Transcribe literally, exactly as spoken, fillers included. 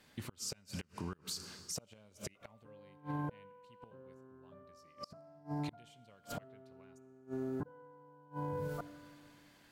for sensitive groups, such as the elderly and people with lung disease. Conditions are expected to last